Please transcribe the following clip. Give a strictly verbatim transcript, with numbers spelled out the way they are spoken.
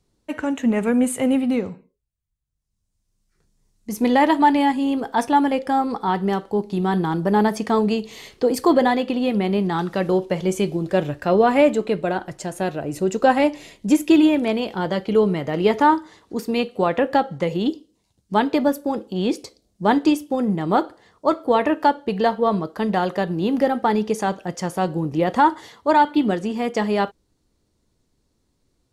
icon to never miss any video. बिस्मिल्लाहिर्रहमानिर्रहीम, अस्सलाम वालेकुम। आज मैं आपको कीमा नान बनाना सिखाऊंगी। तो इसको बनाने के लिए मैंने नान का डो पहले से गूंद कर रखा हुआ है, जो कि बड़ा अच्छा सा राइस हो चुका है, जिसके लिए मैंने आधा किलो मैदा लिया था। उसमें क्वार्टर कप दही, one tablespoon east, one teaspoon नमक और क्वार्टर कप पिघला हुआ मक्खन डालकर नीम गर्म पानी के साथ अच्छा सा गूंद लिया था। और आपकी मर्जी है, चाहे आप